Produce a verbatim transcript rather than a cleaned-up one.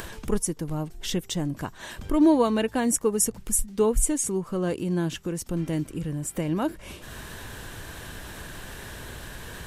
процитував Шевченка. Промову американського високопосадовця слухала і наш кореспондент Ірина Стельмах.